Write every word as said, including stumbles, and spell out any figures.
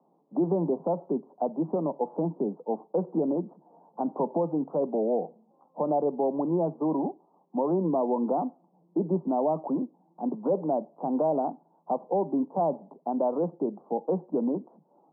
giving the suspects additional offenses of espionage and proposing tribal war. Honorable Munia Zuru, Maureen Mawonga, Edith Nawakwi, and Brebna Changala have all been charged and arrested for espionage,